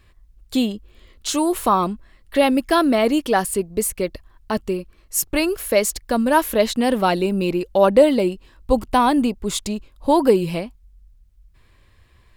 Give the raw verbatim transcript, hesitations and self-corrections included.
ਕੀ ਟਰਉਫਾਰਮ, Cremica Marie classic biscuit ਅਤੇ spring fest ਕਮਰਾ freshener ਵਾਲੇ ਮੇਰੇ ਆਰਡਰ ਲਈ ਭੁਗਤਾਨ ਦੀ ਪੁਸ਼ਟੀ ਹੋ ਗਈ ਹੈ?